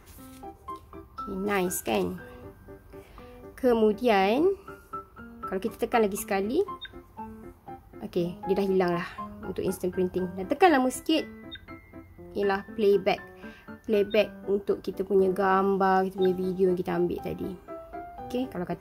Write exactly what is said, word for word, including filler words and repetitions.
Okay, nice kan? Kemudian kalau kita tekan lagi sekali, okay, dia dah hilang lah untuk instant printing. Dan tekan lama sikit, ialah playback. Playback untuk kita punya gambar, kita punya video yang kita ambil tadi. Okay, kalau kata